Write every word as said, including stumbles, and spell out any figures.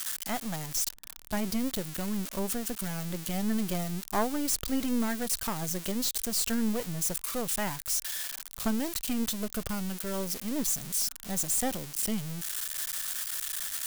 At last, by dint of going over the ground again and again, always pleading Margaret's cause against the stern witness of cruel facts, Clement came to look upon the girl's innocence as a settled thing.